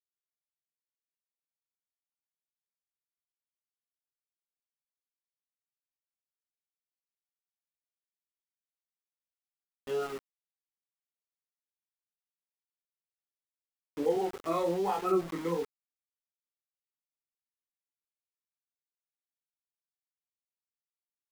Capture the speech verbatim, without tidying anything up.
وهو اه وهو عملهم كلهم.